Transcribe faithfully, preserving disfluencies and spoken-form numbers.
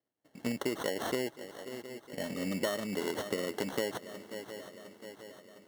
Include also, and on the bottom there is the consult.